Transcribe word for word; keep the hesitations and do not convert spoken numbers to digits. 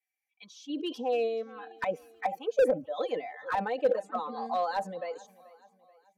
And she became, I I think she's a billionaire. I might get this wrong. I'll, I'll ask me, but